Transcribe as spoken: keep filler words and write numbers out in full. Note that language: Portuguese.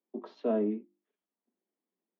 o que sei